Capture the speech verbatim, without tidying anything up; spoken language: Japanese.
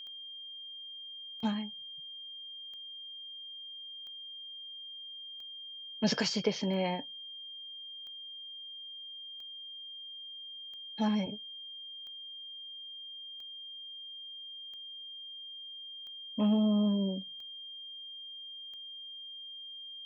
はい。難しいですね。はい。うーん。